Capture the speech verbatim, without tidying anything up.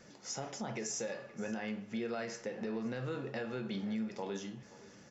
Sometimes I get sad when I realise that there will never ever be new mythology.